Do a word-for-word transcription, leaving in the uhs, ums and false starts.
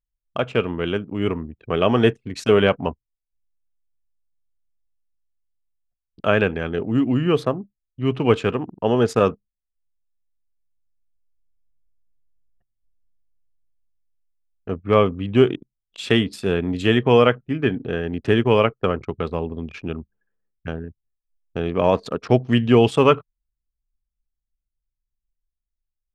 Açarım böyle uyurum büyük ihtimalle ama Netflix'te öyle yapmam. Aynen yani uyu uyuyorsam YouTube açarım ama mesela ya video şey e, nicelik olarak değil de e, nitelik olarak da ben çok azaldığını düşünüyorum. Yani, yani az- çok video olsa da